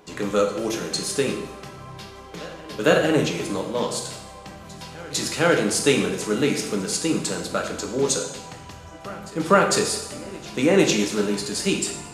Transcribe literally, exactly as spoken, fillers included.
to convert water into steam. But that energy is not lost. It is carried in steam and it's released when the steam turns back into water. In practice, the energy is released as heat,